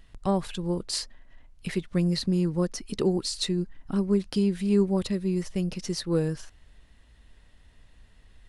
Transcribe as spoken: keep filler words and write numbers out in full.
Afterwards, if it brings me what it ought to, I will give you whatever you think it is worth.